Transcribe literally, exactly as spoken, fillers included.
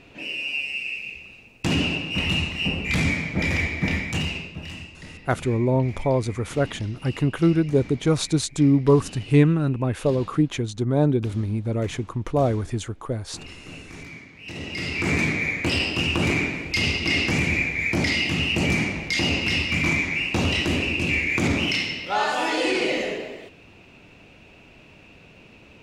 After a long pause of reflection, I concluded that the justice due both to him and my fellow creatures demanded of me that I should comply with his request.